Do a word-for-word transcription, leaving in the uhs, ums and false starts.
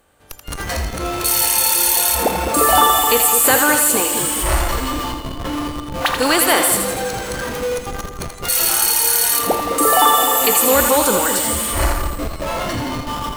It's Severus Snape. Who is this? It's Lord Voldemort.